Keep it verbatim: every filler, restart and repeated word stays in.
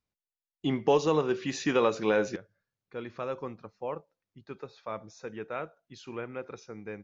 Imposa l'edifici de l'església, que li fa de contrafort, i tot es fa amb serietat i solemne transcendència.